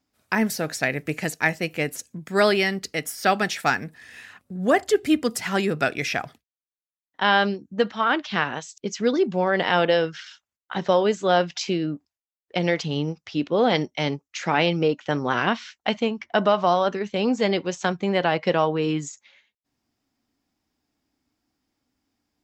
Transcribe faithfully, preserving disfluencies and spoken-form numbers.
I'm so excited because I think it's brilliant. It's so much fun. What do people tell you about your show? Um, the podcast, it's really born out of, I've always loved to entertain people and and try and make them laugh, I think, above all other things. And it was something that I could always